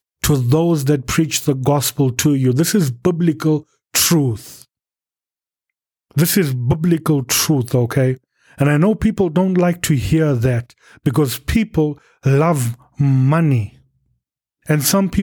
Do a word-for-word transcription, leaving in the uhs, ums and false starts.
to those that preach the gospel to you. This is biblical truth. This is biblical truth, okay? And I know people don't like to hear that because people love money. And some people